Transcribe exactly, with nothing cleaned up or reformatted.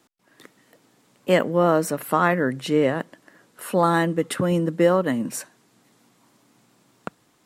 It was a fighter jet flying between the buildings.